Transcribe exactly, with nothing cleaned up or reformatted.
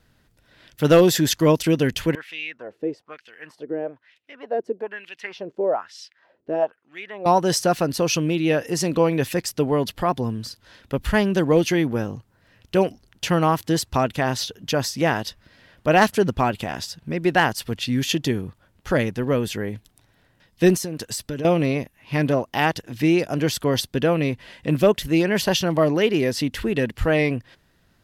For those who scroll through their Twitter feed, their Facebook, their Instagram, maybe that's a good invitation for us. That reading all this stuff on social media isn't going to fix the world's problems, but praying the rosary will. Don't turn off this podcast just yet, but after the podcast, maybe that's what you should do. Pray the rosary. Vincent Spadoni, handle at V underscore Spadoni, invoked the intercession of Our Lady as he tweeted, praying,